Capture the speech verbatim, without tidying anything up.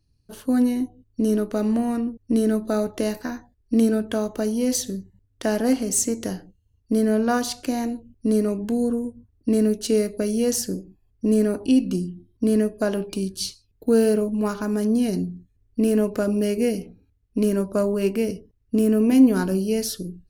Pwonye, nino pa mon, nino pa oteka, nino tho pa Yecu, tarehe cita, nino loc ken, nino buru, nino cer pa Yecu, nino Idi, nino pa lutic, kwero mwaka manyen, nino pa mege, nino pa wege, nino me nywalo Yecu.